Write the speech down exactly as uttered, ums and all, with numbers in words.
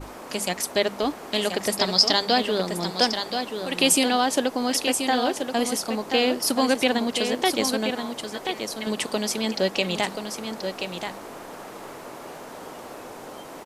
que sea experto en lo que te está mostrando ayuda un montón, porque si uno va solo como espectador, a veces como que supongo que pierde muchos detalles, uno pierde muchos detalles, uno mucho conocimiento de qué mirar, conocimiento de qué mirar.